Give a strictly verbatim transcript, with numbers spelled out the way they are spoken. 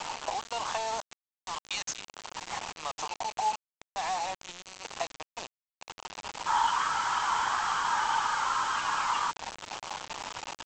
كل الخير رؤيتي. نترككم مع هذه الأغنية.